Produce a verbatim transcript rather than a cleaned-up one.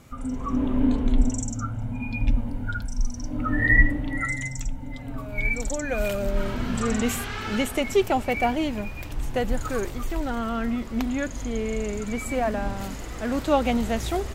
Le rôle de l'esthétique en fait arrive. C'est-à-dire qu'ici on a un milieu qui est laissé à l'auto-organisation.